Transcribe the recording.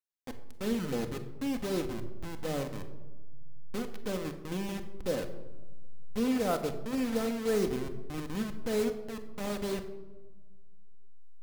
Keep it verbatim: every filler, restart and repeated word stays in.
Three are the three young ladies who you saved from starvation.